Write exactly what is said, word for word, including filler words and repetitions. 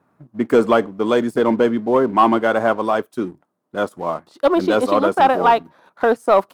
Because like the lady said on Baby Boy, mama got to have a life too. That's why. I mean, she, she looks at it like her self